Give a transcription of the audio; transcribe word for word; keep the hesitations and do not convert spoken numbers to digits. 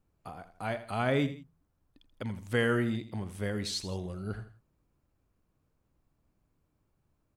I I, I am a very I'm a very slow learner.